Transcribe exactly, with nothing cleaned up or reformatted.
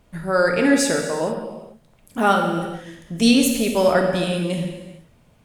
her inner circle, um, these people are being